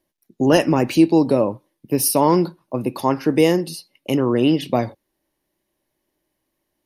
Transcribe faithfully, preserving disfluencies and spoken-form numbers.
Let My People Go, the song of the Contrabands and arranged by